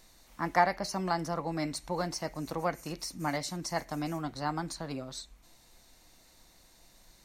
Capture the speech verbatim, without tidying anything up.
Encara que semblants arguments puguen ser controvertits, mereixen certament un examen seriós.